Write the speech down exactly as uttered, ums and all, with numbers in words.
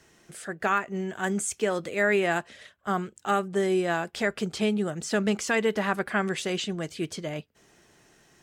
forgotten, unskilled area um, of the uh, care continuum. So I'm excited to have a conversation with you today.